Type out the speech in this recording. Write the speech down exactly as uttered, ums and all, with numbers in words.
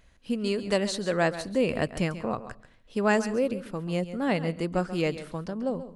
He knew that I should arrive today at ten o'clock. He was waiting for me at nine at the Barrière de Fontainebleau.